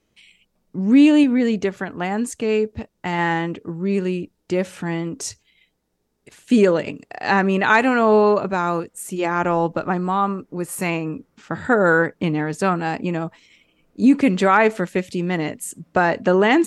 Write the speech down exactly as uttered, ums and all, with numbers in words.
really, really different landscape and really different feeling. I mean, I don't know about Seattle, but my mom was saying for her in Arizona, you know, you can drive for fifty minutes, but the landscape